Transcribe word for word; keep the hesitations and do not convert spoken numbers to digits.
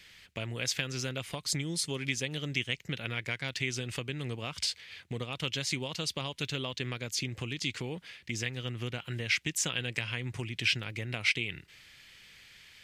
Beim U S-Fernsehsender Fox News wurde die Sängerin direkt mit einer Gaga-These in Verbindung gebracht. Moderator Jesse Waters behauptete laut dem Magazin Politico, die Sängerin würde an der Spitze einer geheimen politischen Agenda stehen.